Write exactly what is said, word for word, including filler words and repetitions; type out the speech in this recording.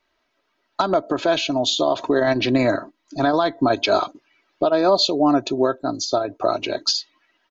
I'm a professional software engineer, and I liked my job, but I also wanted to work on side projects.